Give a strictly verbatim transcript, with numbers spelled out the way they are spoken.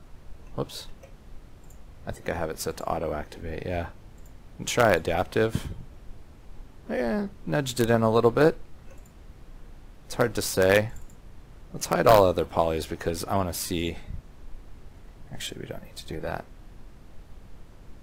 Whoops. I think I have it set to auto-activate, yeah. And try adaptive. Yeah, nudged it in a little bit. It's hard to say. Let's hide all other polys because I want to see... Actually, we don't need to do that.